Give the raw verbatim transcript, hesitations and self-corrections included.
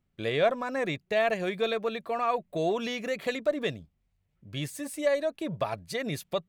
ପ୍ଲେୟରମାନେ retire ହେଇଗଲେ ବୋଲି କ'ଣ ଆଉ କୋଉ ଲିଗ୍‌ରେ ଖେଳିପାରିବେନି? ବି.ସି.ସି.ଆଇ.ର କି ବାଜେ ନିଷ୍ପତ୍ତି!